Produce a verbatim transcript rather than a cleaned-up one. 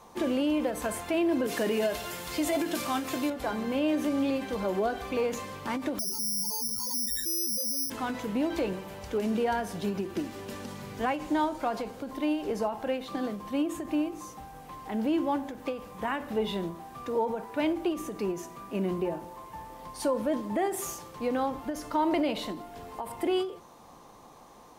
To lead a sustainable career, she's able to contribute amazingly to her workplace and to her team, and contributing to India's G D P. Right now, Project Putri is operational in three cities, and we want to take that vision to over twenty cities in India. So with this, you know, this combination of three